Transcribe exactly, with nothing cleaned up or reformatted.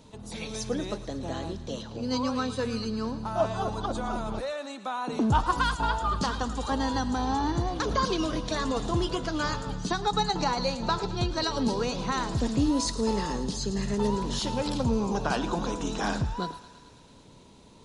Graceful ang pagtanda ni Teho. Tingnan nyo nga yung sarili nyo. Tatampo ka na naman. Ang dami mong reklamo. Tumigil ka nga. Saan ka ba nanggaling? Bakit ngayon ka lang umuwi, ha? Pati yung eskwelahan, sinara na nila. Siya ngayon ang matali kong kaibigan. Mag